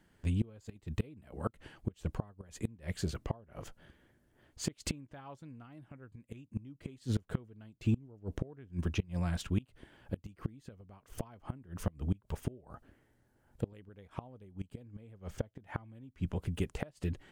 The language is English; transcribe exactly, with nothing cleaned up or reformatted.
the U S A Today network, which the Progress Index is a part of. sixteen thousand nine hundred eight new cases of COVID nineteen were reported in Virginia last week, a decrease of about five hundred from the week before. The Labor Day holiday weekend may have affected how many people could get tested,